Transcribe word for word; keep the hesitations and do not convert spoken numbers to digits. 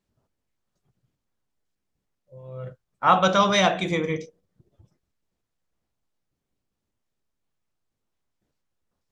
और आप बताओ भाई आपकी फेवरेट।